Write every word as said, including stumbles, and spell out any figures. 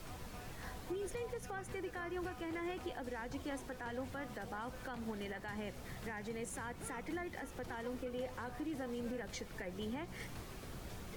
New Zealand के स्वास्थ्य अधिकारियों का कहना है कि अब राज्य के अस्पतालों पर दबाव कम होने लगा है। राज्य ने सात सैटेलाइट अस्पतालों के लिए आखिरी जमीन भी रक्षित कर ली है।